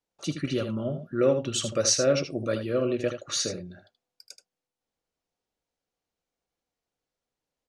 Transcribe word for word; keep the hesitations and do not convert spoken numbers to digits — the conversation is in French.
particulièrement lors de son passage au Bayer Leverkusen.